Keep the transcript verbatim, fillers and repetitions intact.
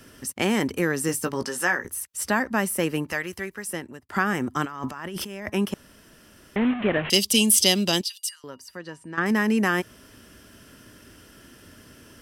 and irresistible desserts. Start by saving thirty-three percent with Prime on all body care and care. And get a fifteen stem bunch of tulips for just nine ninety-nine.